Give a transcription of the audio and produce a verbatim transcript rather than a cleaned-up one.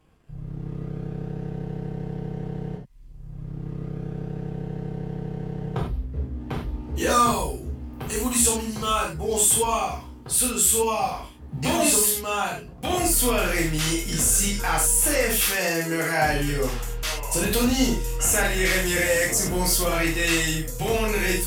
Yo, évolution minimale, bonsoir, ce soir, évolution minimale. Bonsoir Rémi, ici à C F M Radio. Salut Tony. Salut Rémi Rex, bonsoir et bonne rétro.